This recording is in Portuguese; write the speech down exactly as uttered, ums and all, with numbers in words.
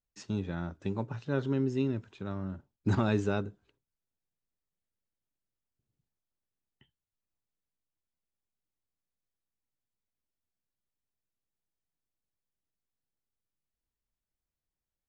Sim, já. Tem que compartilhar os memezinhos, né? Pra tirar uma, dar uma risada.